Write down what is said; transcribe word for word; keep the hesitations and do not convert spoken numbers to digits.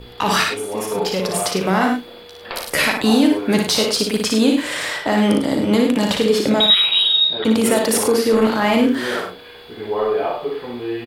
auch heiß diskutiertes Thema. K I mit ChatGPT ähm, nimmt natürlich immer in dieser Diskussion ein.